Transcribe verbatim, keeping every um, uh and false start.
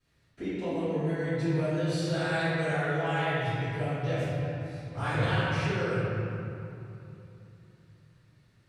People that were married to on this side, but our lives become different. I'm not sure.